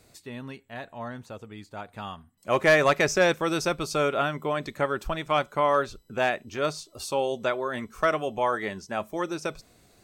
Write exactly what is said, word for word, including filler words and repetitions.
Stanley at r m sotheby's dot com. Okay, like I said, for this episode, I'm going to cover twenty-five cars that just sold that were incredible bargains. Now, for this episode,